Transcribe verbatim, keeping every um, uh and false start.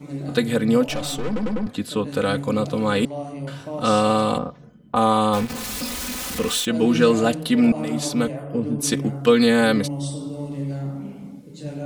tak herního času, ti, co teda jako na to mají. A, a prostě bohužel zatím nejsme v pozici úplně, myslím,